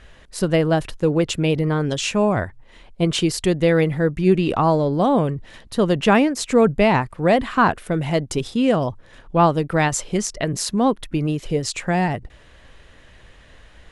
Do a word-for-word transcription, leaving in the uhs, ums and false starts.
So they left the witch maiden on the shore, and she stood there in her beauty all alone, till the giant strode back red hot from head to heel, while the grass hissed and smoked beneath his tread.